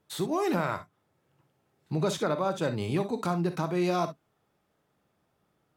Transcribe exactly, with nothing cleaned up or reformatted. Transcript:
すごいね。昔からばあちゃんによく噛んで食べや